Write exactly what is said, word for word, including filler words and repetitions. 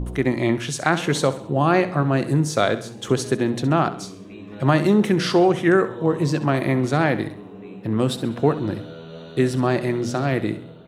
getting anxious, ask yourself, why are my insides twisted into knots? Am I in control here, or is it my anxiety? And most importantly, is my anxiety